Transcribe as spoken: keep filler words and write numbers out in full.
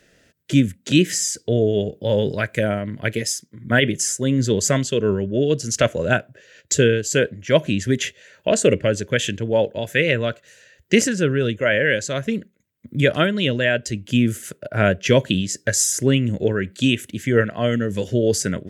give gifts or or like um I guess maybe it's slings or some sort of rewards and stuff like that to certain jockeys, which I sort of posed a question to Walt off air. Like, this is a really grey area. So I think you're only allowed to give uh, jockeys a sling or a gift if you're an owner of a horse and it